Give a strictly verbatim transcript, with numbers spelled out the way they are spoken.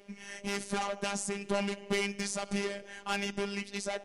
He felt that symptomic pain disappear, and he believes it's a